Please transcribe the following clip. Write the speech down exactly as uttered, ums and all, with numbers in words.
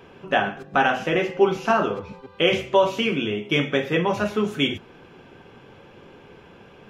Para ser expulsados, es posible que empecemos a sufrir